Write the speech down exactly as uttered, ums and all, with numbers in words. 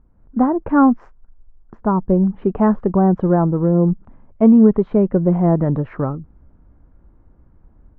That accounts—" Stopping, she cast a glance around the room, ending with a shake of the head and a shrug.